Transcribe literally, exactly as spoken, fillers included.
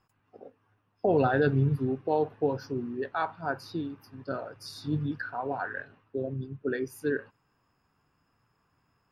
后来的民族包括属于阿帕契族的奇里卡瓦人和明布雷斯人。